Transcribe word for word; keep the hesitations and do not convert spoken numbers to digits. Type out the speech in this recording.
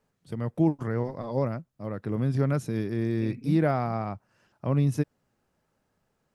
se me ocurre ahora, ahora que lo mencionas, eh, eh, ir a, a un incendio